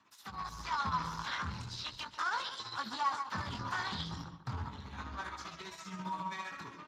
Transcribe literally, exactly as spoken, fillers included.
A partir desse momento